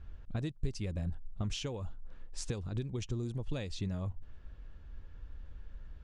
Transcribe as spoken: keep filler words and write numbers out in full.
I did pity her then, I'm sure. Still, I didn't wish to lose my place, you know.